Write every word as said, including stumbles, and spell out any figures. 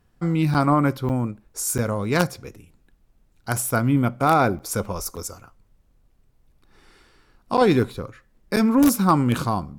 میهنانتون سرایت بدین. از صمیم قلب سپاسگزارم. آقای دکتر، امروز هم میخوام